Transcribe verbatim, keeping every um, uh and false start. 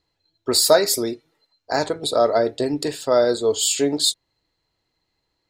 Precisely, atoms are identifiers of strings.